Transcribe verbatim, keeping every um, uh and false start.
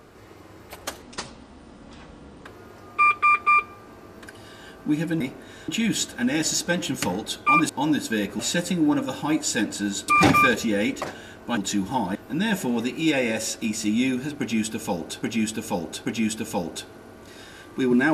We have induced an air suspension fault on this on this vehicle, setting one of the height sensors pin thirty-eight by too high, and therefore the E A S E C U has produced a fault, produced a fault, produced a fault. We will now